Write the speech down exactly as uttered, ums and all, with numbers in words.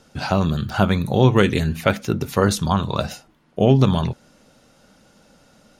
Hellman having already infected the first monolith, all the monoliths